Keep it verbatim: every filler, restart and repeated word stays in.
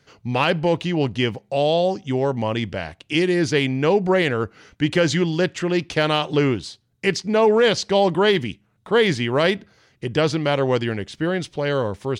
MyBookie will give all your money back. It is a no-brainer because you literally cannot lose. It's no risk, all gravy. Crazy, right? It doesn't matter whether you're an experienced player or a first